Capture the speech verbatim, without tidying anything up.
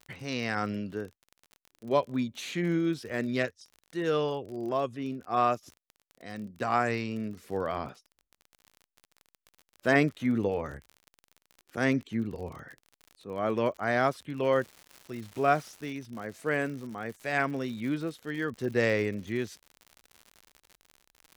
hand what we choose, and yet still loving us and dying for us. Thank you, Lord. Thank you, Lord. So I, lo- I ask you, Lord, please bless these, my friends and my family. Use us for your today. In Jesus'